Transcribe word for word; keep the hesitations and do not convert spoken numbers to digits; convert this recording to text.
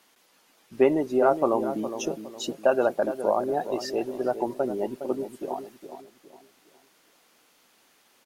Venne girato a Long Beach, città della California e sede della compagnia di produzione.